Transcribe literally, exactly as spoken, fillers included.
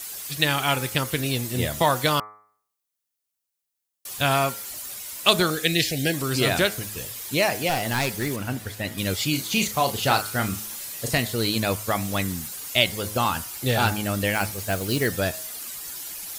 He's now out of the company and, and yeah. far gone. Uh, other initial members yeah. of Judgment Day. Yeah, yeah, and I agree one hundred percent. You know, she's she's called the shots from essentially, you know, from when Edge was gone. Yeah. Um, you know, and they're not supposed to have a leader, but